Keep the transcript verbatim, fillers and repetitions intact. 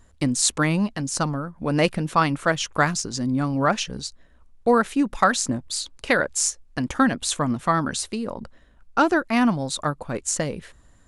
In spring and summer, when they can find fresh grasses and young rushes, or a few parsnips, carrots, and turnips from the farmer's field, other animals are quite safe.